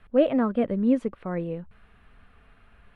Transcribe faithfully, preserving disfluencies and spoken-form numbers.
Wait and I'll get the music for you.